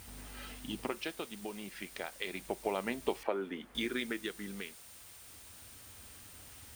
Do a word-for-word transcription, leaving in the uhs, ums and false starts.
Il progetto di bonifica e ripopolamento fallì irrimediabilmente.